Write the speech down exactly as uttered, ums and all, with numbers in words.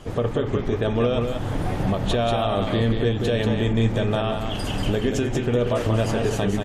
Perfect होते. त्यामुळं मागच्या पी एम पी एलच्या एम डीनी त्यांना लगेचच तिकडं पाठवण्यासाठी सांगितलं.